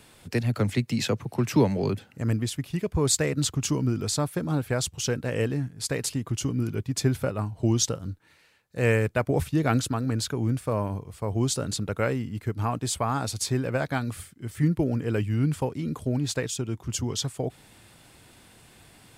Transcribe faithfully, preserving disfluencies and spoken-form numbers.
den her konflikt i så på kulturområdet? Jamen, hvis vi kigger på statens kulturmidler, så er femoghalvfjerds procent af alle statslige kulturmidler, de tilfalder hovedstaden. Der bor fire gange så mange mennesker uden for, for hovedstaden, som der gør i, i København. Det svarer altså til, at hver gang fynboen eller jyden får en krone i statsstøttet kultur, så får